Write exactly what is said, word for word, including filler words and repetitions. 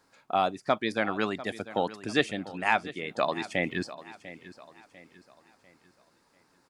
uh, these companies are in a really difficult position to navigate all these changes.